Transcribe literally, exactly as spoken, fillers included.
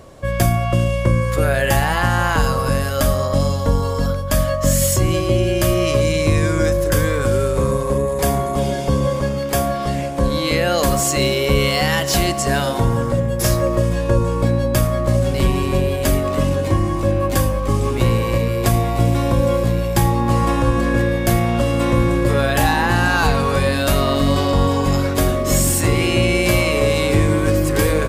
But I will see you through. You'll see that you don't need me. But I will see you through.